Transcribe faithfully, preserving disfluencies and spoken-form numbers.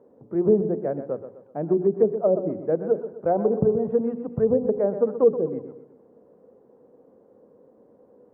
prevent the cancer and to detect early. That is the primary prevention is to prevent the cancer totally.